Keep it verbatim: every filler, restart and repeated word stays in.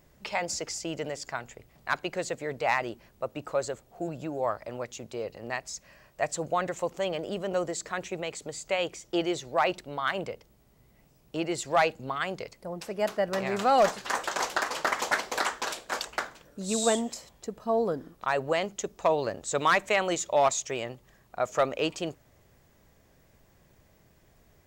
can succeed in this country, not because of your daddy, but because of who you are and what you did. And that's, that's a wonderful thing. And even though this country makes mistakes, it is right-minded. It is right-minded. Don't forget that when yeah. we vote. You went to Poland. I went to Poland. So my family's Austrian uh, from eighteen